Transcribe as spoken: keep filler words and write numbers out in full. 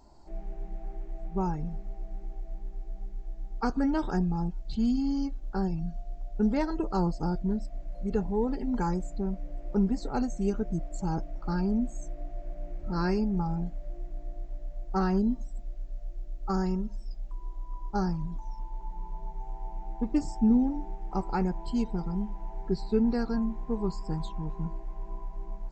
zwei. Atme noch einmal tief ein und während du ausatmest, wiederhole im Geiste und visualisiere die Zahl eins dreimal. eins, eins, eins. Du bist nun auf einer tieferen, gesünderen Bewusstseinsstufe.